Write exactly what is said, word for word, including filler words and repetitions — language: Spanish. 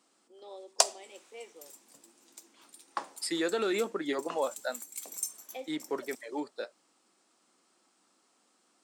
no coma en exceso. Sí, yo te lo digo porque yo como bastante. Es, y porque me gusta.